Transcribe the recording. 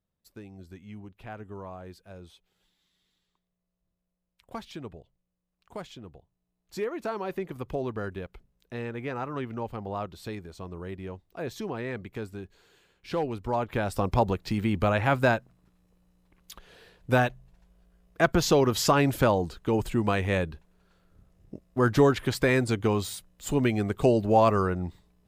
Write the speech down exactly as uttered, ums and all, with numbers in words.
things that you would categorize as questionable. Questionable. See, every time I think of the polar bear dip, and again, I don't even know if I'm allowed to say this on the radio. I assume I am because the show was broadcast on public T V, but I have that that episode of Seinfeld go through my head where George Costanza goes swimming in the cold water and